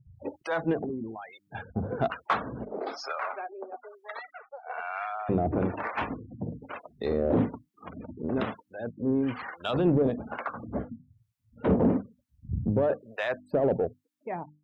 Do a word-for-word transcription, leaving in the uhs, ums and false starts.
It's definitely light. So. Uh, nothing. Yeah. No, that means nothing's in it. But that's sellable. Yeah.